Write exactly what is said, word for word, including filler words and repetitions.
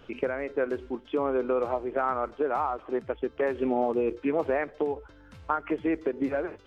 Chiaramente all'espulsione del loro capitano Argelà al trentasettesimo del primo tempo, anche se per dire